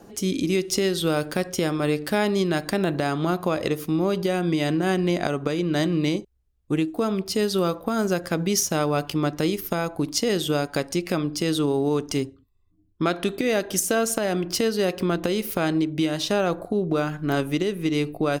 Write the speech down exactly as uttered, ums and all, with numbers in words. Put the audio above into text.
iliyochezwa kati ya Marekani na Canada mwaka wa elfu moja mia nane arobaini na nne ulikuwa mchezo wa kwanza kabisa wa kimataifa kuchezwa katika mchezo wowote. Matukio ya kisasa ya mchezo ya kimataifa ni biashara kubwa na vile vile kwa